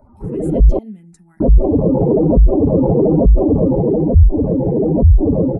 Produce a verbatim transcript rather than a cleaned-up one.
I set ten men to work.